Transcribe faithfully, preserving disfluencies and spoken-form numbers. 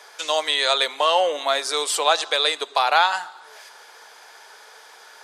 Nome alemão, mas eu sou lá de Belém do Pará.